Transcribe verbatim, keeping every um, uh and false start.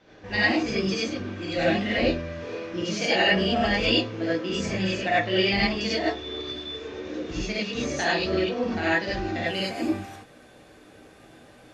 नाही नीचे से जॉइंट रहे, नीचे से अलग नहीं होना चाहिए, मतलब बीच से नीचे काट कर लेना है नीचे तक। इसी तरीके से सारे कोयल को काट कर काट लेते हैं।